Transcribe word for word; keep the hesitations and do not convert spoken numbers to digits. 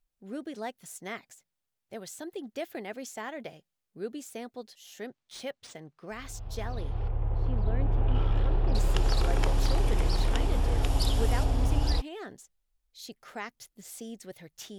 Ruby liked the snacks. There was something different every Saturday. Ruby sampled shrimp chips and grass jelly. She learned to eat pumpkin seeds like the children in China do, without using her hands. She cracked the seeds with her teeth